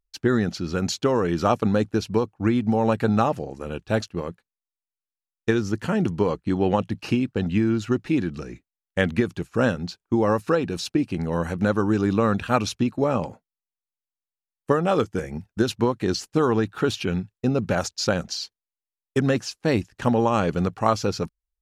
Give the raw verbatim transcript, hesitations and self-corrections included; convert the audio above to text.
Experiences and stories often make this book read more like a novel than a textbook. It is the kind of book you will want to keep and use repeatedly, and give to friends who are afraid of speaking or have never really learned how to speak well. For another thing, this book is thoroughly Christian in the best sense. It makes faith come alive in the process of